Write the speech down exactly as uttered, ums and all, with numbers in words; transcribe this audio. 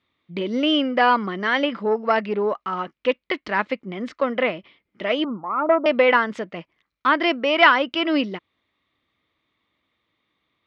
ಡೆಲ್ಲಿಯಿಂದ ಮನಾಲಿಗ್ ಹೋಗ್ವಾಗಿರೋ ಆ ಕೆಟ್ಟ್ traffic ನೆನ್ಸ್ಕೊಂಡ್ರೆ drive ಮಾಡೋದೇ ಬೇಡ ಅನ್ಸತ್ತೆ. ಆದ್ರೆ ಬೇರೆ ಆಯ್ಕೆನೂ ಇಲ್ಲ.